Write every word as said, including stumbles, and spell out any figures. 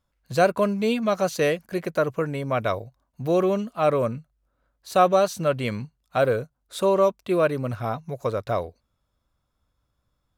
झारखंडनि माखासे क्रिकेटारफोरनि मादाव बरुण आरोन, शाहबाज नदीम आरो सौरभ तिवारीमोनहा मख'जाथाव।